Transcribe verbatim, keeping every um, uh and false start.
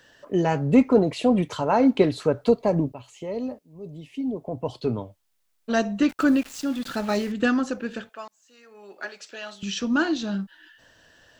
La déconnexion du travail, qu'elle soit totale ou partielle, modifie nos comportements. La déconnexion du travail, évidemment, ça peut faire penser au, à l'expérience du chômage.